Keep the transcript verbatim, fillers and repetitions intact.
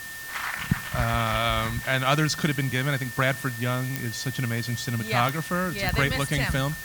Um, and others could have been given. I think Bradford Young is such an amazing cinematographer. Yeah. It's yeah, a great-looking film.